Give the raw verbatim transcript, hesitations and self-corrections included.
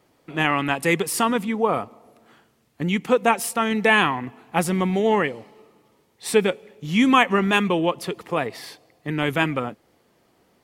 there on that day, but some of you were. And you put that stone down as a memorial so that you might remember what took place in November.